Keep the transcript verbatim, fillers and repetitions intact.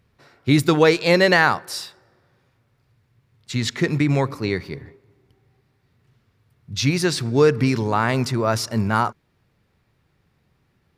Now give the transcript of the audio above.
He's the way in and out. Jesus couldn't be more clear here. Jesus would be lying to us and not